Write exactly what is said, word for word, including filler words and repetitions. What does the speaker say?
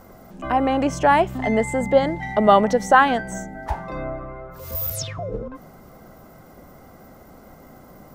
I'm Mandy Strife, and this has been A Moment of Science.